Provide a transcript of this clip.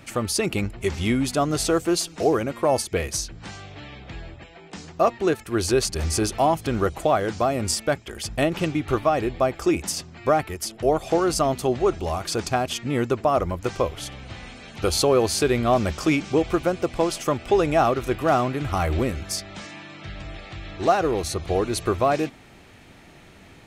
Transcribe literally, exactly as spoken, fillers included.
from sinking if used on the surface or in a crawl space. Uplift resistance is often required by inspectors and can be provided by cleats, brackets, or horizontal wood blocks attached near the bottom of the post. The soil sitting on the cleat will prevent the post from pulling out of the ground in high winds. Lateral support is provided